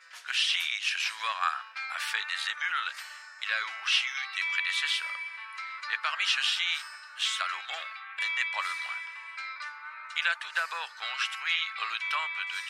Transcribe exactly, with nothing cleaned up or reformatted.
que si ce souverain a fait des émules, il a aussi eu des prédécesseurs. Et parmi ceux-ci, Salomon n'est pas le moindre. Il a tout d'abord construit le temple de